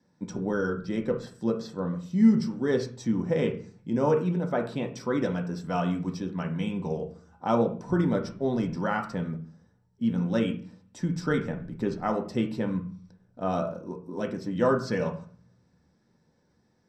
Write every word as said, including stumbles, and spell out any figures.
to where Jacobs flips from huge risk to, hey, you know what, even if I can't trade him at this value, which is my main goal, I will pretty much only draft him even late to trade him because I will take him uh, like it's a yard sale.